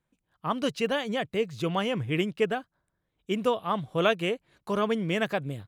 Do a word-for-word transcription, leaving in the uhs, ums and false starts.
ᱟᱢ ᱫᱚ ᱪᱮᱫᱟᱜ ᱤᱧᱟᱜ ᱴᱮᱠᱥ ᱡᱚᱢᱟᱭᱮᱢ ᱦᱤᱲᱤᱧ ᱠᱮᱫᱟ ? ᱤᱧ ᱫᱚ ᱟᱢ ᱦᱚᱞᱟᱜᱮ ᱠᱚᱨᱟᱣᱤᱧ ᱢᱮᱱ ᱟᱠᱟᱫ ᱢᱮᱭᱟ ᱾